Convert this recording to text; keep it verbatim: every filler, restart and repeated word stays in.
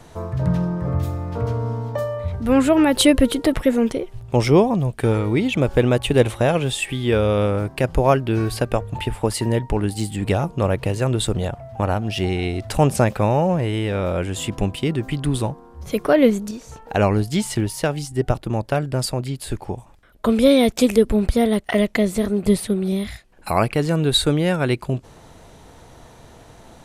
Bonjour Mathieu, peux-tu te présenter ? Bonjour, donc euh, oui, je m'appelle Mathieu Delfrère, je suis euh, caporal de sapeurs-pompiers professionnels pour le S D I S du Gard, dans la caserne de Sommières. Voilà, j'ai trente-cinq ans et euh, je suis pompier depuis douze ans. C'est quoi le S D I S ? Alors le S D I S, c'est le service départemental d'incendie et de secours. Combien y a-t-il de pompiers à la, à la caserne de Sommières ? Alors la caserne de Sommières, elle est composée